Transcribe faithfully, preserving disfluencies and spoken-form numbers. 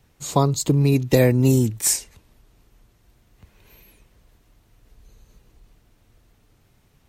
funds to meet their needs.